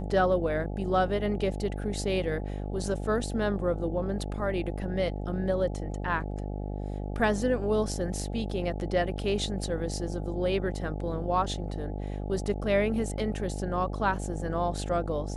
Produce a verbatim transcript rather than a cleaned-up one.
Delaware, beloved and gifted crusader, was the first member of the Woman's Party to commit a militant act. President Wilson, speaking at the dedication services of the Labor Temple in Washington, was declaring his interest in all classes and all struggles.